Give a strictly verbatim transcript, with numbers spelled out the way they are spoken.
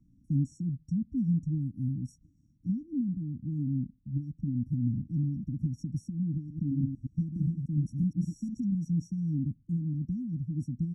and slid deeply into our ears. I remember when Walkman came out, and I, okay, so the Sony Walkman had the headphones, and it was such amazing sound, and my dad, who was a